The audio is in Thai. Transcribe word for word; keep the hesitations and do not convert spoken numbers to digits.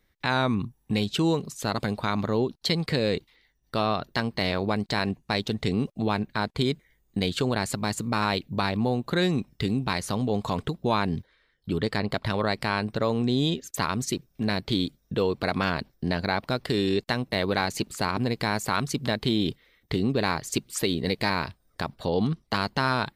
อ้ำในช่วงสารพันความรู้เช่นเคยก็ตั้งแต่วันจันทร์ไปจนถึงวันอาทิตย์ในช่วงเวลาสบายๆบ่ายโมงครึ่งถึงบ่ายสองโมงของทุกวันอยู่ด้วยกันกับทางรายการตรงนี้สามสิบนาทีโดยประมาณนะครับก็คือตั้งแต่เวลา สิบสามนาฬิกาสามสิบนาทีถึงเวลา สิบสี่นาฬิกากับผมตาต้า